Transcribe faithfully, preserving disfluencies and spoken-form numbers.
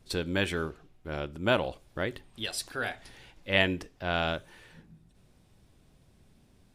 to measure uh, the metal, right? Yes, correct. And uh,